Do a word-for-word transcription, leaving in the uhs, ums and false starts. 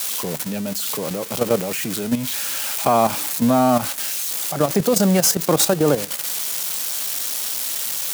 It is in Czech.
jako Německo a dal, řada dalších zemí. A, na, a tyto země si prosadily